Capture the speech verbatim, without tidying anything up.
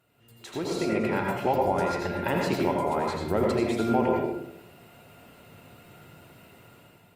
Twisting the cap clockwise and anti-clockwise rotates the model.